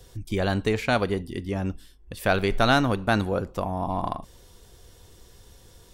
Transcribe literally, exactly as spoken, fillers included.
kijelentése, vagy egy, egy ilyen egy felvételen, hogy benn volt a